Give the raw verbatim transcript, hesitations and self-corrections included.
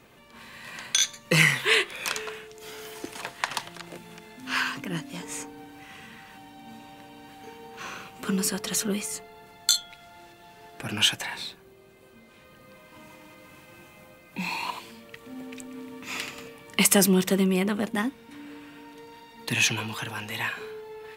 Gracias. Por nosotras, Luis. Por nosotras. Estás muerta de miedo, ¿verdad? Tú eres una mujer bandera.